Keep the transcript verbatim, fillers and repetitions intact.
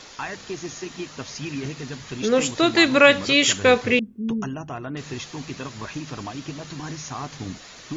Ну что ты, братишка, при... तो अल्लाह ताला ने फरिश्तों की तरफ वही फरमाई कि मैं तुम्हारे साथ हूँ।